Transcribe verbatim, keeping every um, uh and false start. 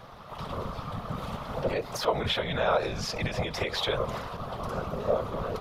Okay, so what I'm going to show you now is editing a texture.